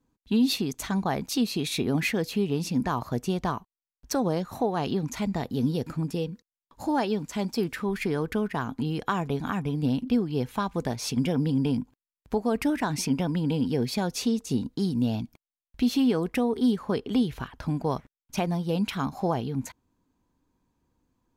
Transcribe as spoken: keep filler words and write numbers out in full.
允许餐馆继续使用社区人行道和街道作为户外用餐的营业空间。户外用餐最初是由州长于二零二零年六月发布的行政命令，不过州长行政命令有效期仅一年，必须由州议会立法通过，才能延长户外用餐。